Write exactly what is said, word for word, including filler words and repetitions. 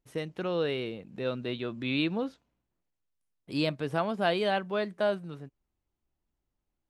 centro de, de donde yo vivimos y empezamos ahí a dar vueltas, nos